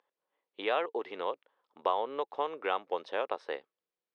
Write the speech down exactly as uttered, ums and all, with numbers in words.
ইয়াৰ অধীনত বাৱন্নখন গ্ৰাম পঞ্চায়ত আছে।